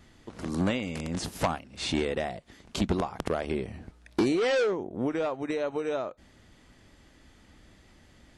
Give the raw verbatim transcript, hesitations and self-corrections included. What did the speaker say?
Land's finest. Yeah, that. Keep it locked right here. Yo, what up, what up, what up?